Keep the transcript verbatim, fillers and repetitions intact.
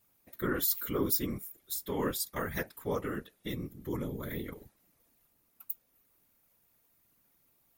Edgar's clothing stores are headquartered in Bulawayo.